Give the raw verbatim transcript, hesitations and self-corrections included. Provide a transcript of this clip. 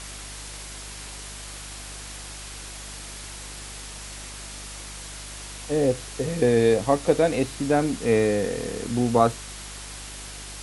Evet, e, hakikaten eskiden e, bu bahs